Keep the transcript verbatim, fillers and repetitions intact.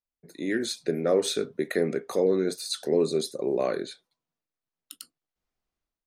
years, the Nauset became the colonists' closest allies.